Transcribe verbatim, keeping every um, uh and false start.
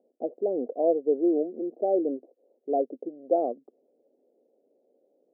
I slunk out of the room in silence, like a kicked dog.